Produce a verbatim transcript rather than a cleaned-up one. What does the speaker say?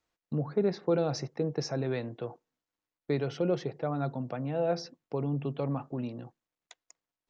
Mujeres fueron asistentes al evento, pero solo si estaban acompañadas por un tutor masculino.